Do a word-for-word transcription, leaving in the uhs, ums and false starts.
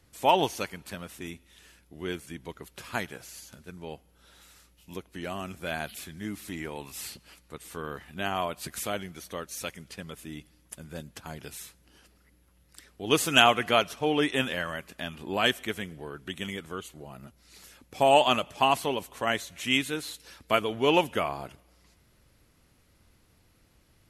follow Second Timothy with the book of Titus, and then we'll look beyond that to new fields. But for now, it's exciting to start Second Timothy and then Titus. Well, listen now to God's holy, inerrant, and life-giving word, beginning at verse one. Paul, an apostle of Christ Jesus, by the will of God,